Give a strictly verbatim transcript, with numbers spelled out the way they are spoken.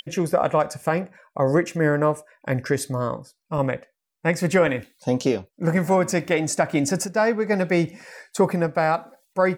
Individuals that I'd like to thank are Rich Mironov and Chris Miles. Ahmed, thanks for joining. Thank you. Looking forward to getting stuck in. So today we're going to be talking about break